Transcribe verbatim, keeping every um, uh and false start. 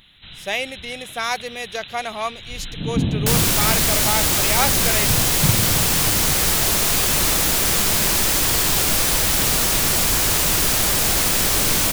शनि दिन साँझमे जखन हम ईस्ट कोस्ट रोड पार करबाक प्रयास करैत छी